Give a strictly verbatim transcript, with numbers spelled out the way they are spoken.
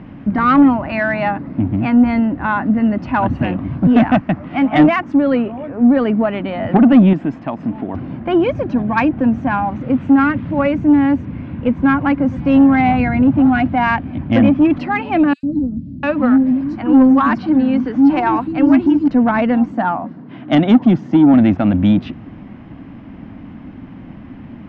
abdominal area, mm-hmm. and then uh, then the Telson. Yeah, and, and and that's really really what it is. What do they use this Telson for? They use it to right themselves. It's not poisonous. It's not like a stingray or anything like that. And but if you turn him over and we'll watch him use his tail, and what he's to right himself. And if you see one of these on the beach,